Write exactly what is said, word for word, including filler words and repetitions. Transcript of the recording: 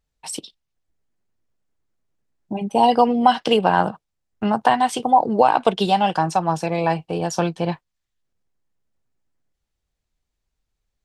Así. ¿Me entiendes? Algo más privado. No tan así como, guau, porque ya no alcanzamos a hacer la despedida soltera.